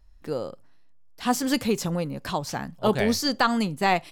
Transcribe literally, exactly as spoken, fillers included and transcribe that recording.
个他是不是可以成为你的靠山， okay. 而不是当你在